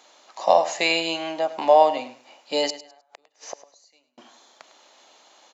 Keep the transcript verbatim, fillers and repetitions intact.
Coffee in the morning is a beautiful thing.